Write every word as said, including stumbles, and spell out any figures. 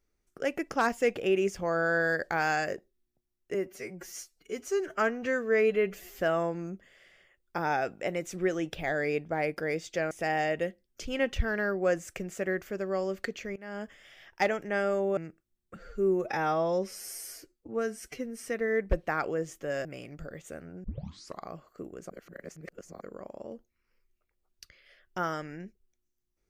like a classic eighties horror. Uh, it's it's an underrated film, uh, and it's really carried by Grace Jones. Said Tina Turner was considered for the role of Katrina. I don't know um, who else was considered, but that was the main person who saw who was on the saw the role. Um.